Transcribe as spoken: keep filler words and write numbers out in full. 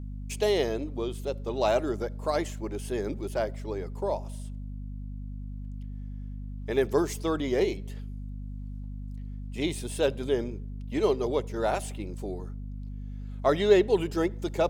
understand was that the ladder that Christ would ascend was actually a cross. And in verse thirty-eight, Jesus said to them, "You don't know what you're asking for. Are you able to drink the cup